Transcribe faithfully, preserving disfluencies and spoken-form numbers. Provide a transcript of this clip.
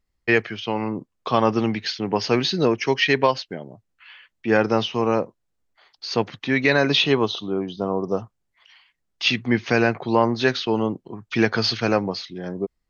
şey yapıyorsa onun kanadının bir kısmını basabilirsin de o çok şey basmıyor ama. Bir yerden sonra sapıtıyor. Genelde şey basılıyor o yüzden orada. Çip mi falan kullanılacaksa onun plakası falan basılıyor yani.